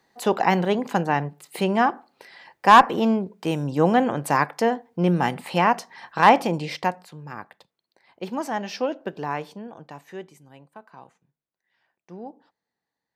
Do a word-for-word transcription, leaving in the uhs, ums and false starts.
zog einen Ring von seinem Finger, gab ihn dem Jungen und sagte: Nimm mein Pferd, reite in die Stadt zum Markt. Ich muss eine Schuld begleichen und dafür diesen Ring verkaufen. Du